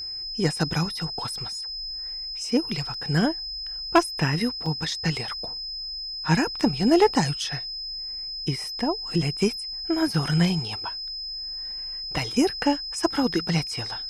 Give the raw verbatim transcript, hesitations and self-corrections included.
Я сабраўся ў космас. Сеў ля вакна, паставіў побач талерку. А раптам яна лятаючая. І стаў глядзець на зорнае неба. Талерка сапраўды паляцела.